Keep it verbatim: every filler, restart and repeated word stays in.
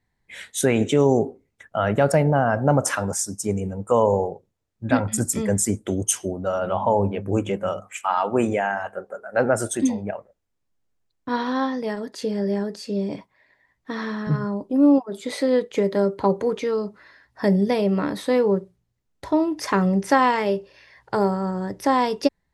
所以就呃要在那那么长的时间，你能够让自己跟自己独处的，嗯嗯、然后也不会觉得乏味呀、啊、等等的，那那是最重要的。嗯、啊，了解了解啊，嗯因为我就是觉得跑步就很累嘛，所以我通常在呃在健